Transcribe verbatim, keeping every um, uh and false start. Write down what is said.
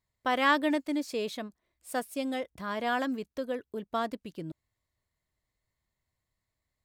പരാഗണത്തിനു ശേഷം സസ്യങ്ങൾ ധാരാളം വിത്തുകൾ ഉൽപാദിപ്പിക്കുന്നു.